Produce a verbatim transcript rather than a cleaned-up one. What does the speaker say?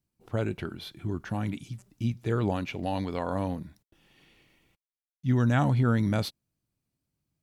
predators who are trying to eat, eat their lunch along with our own. You are now hearing messages